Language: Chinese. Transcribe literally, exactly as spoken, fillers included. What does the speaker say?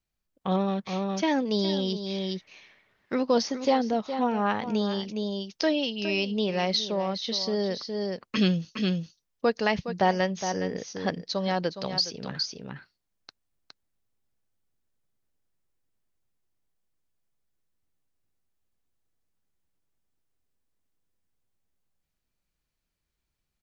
哦，这样你如果是这样的话，你对于你来说就是 work-life balance 是很重要的东西吗？